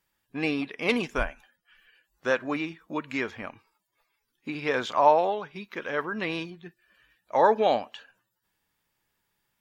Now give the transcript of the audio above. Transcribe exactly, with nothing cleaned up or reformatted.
need anything that we would give him. He has all he could ever need or want